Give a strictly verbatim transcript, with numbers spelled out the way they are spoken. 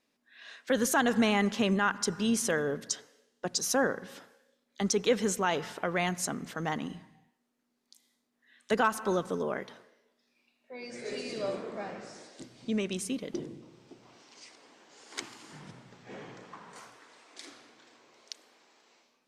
For the Son of Man came not to be served, but to serve, and to give his life a ransom for many. The Gospel of the Lord. Praise to you, O Christ. You may be seated.